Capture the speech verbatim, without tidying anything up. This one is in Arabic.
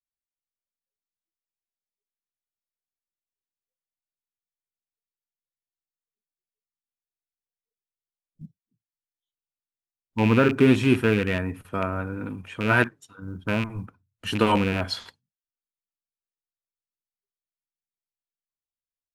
هو مدرب بي اس جي فاجر يعني، فمش الواحد فاهم، مش ضامن اللي هيحصل.